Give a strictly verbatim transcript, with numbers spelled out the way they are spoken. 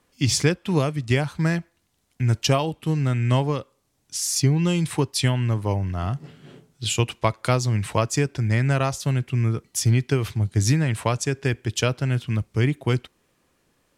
И след това видяхме началото на нова силна инфлационна вълна, защото пак казвам, инфлацията не е нарастването на цените в магазина, инфлацията е печатането на пари, което